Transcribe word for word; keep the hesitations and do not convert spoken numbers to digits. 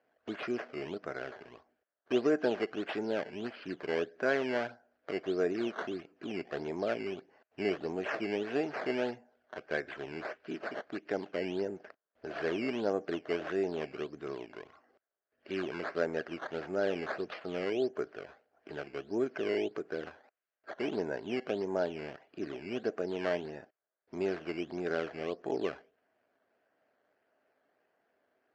и чувствуем мы по-разному. И в этом заключена нехитрая тайна противоречий и непониманий между мужчиной и женщиной, а также мистический компонент взаимного притяжения друг к другу. И мы с вами отлично знаем из собственного опыта, иногда горького опыта, что именно непонимание или недопонимание между людьми разного пола